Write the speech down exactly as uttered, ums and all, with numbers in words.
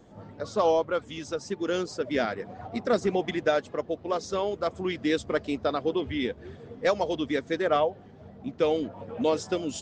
Essa obra visa a segurança viária e trazer mobilidade para a população, dar fluidez para quem está na rodovia. É uma rodovia federal, então nós estamos